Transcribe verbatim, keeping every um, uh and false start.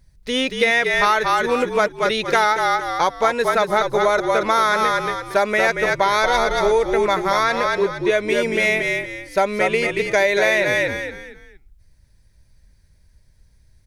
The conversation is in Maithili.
व्यक्तिकेँ फॉर्च्यून पत्रिका अपन सभक वर्तमान समयक बारह गोट महान उद्यमीमे सम्मिलित कयलनि।